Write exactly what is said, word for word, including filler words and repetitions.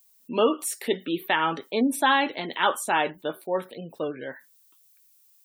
Moats could be found inside and outside the fourth enclosure.